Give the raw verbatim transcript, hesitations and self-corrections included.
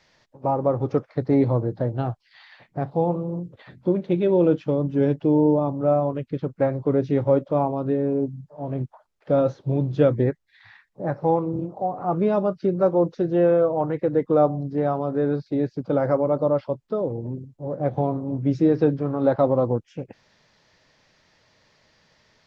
বারবার হোঁচট খেতেই হবে, তাই না? এখন তুমি ঠিকই বলেছো, যেহেতু আমরা অনেক কিছু প্ল্যান করেছি, হয়তো আমাদের অনেকটা স্মুথ যাবে। এখন অ- আমি আবার চিন্তা করছি যে অনেকে দেখলাম যে আমাদের সিএসসি তে লেখাপড়া করা সত্ত্বেও ও এখন বিসিএস এর জন্য লেখাপড়া করছে।